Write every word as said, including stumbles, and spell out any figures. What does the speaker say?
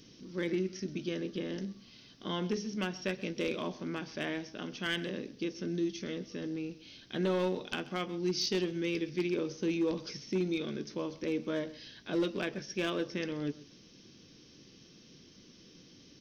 ready to begin again. Um, this is my second day off of my fast. I'm trying to get some nutrients in me. I know I probably should have made a video so you all could see me on the twelfth day, but I look like a skeleton or a